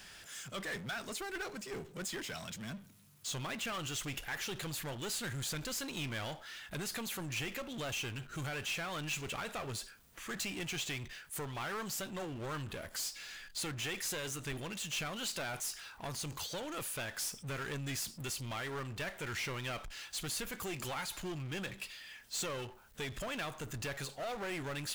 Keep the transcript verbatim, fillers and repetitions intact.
Okay, Matt, let's round it out with you. What's your challenge, man? So my challenge this week actually comes from a listener who sent us an email, and this comes from Jacob Leshin, who had a challenge which I thought was pretty interesting for Myram Sentinel Worm decks. So Jake says that they wanted to challenge the stats on some clone effects that are in these, this Myram deck that are showing up, specifically Glasspool Mimic. So they point out that the deck is already running